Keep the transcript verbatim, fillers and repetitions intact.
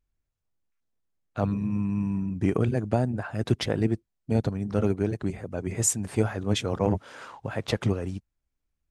أم بيقول لك بقى ان حياته اتشقلبت مية وتمانين درجة. بيقول لك بيح- بقى بيحس ان في واحد ماشي وراه، واحد شكله غريب.